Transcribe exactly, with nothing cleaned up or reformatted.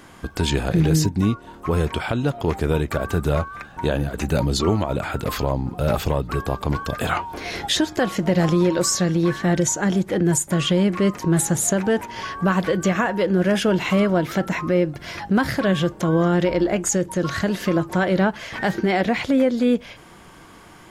متجهة إلى سيدني وهي تحلق، وكذلك اعتدى يعني اعتداء مزعوم على أحد أفراد طاقم الطائرة. الشرطة الفيدرالية الأسترالية فارس قالت أنها استجابت مساء السبت بعد ادعاء بأن الرجل حاول فتح باب مخرج الطوارئ الأكزت الخلفي للطائرة أثناء الرحلة يلي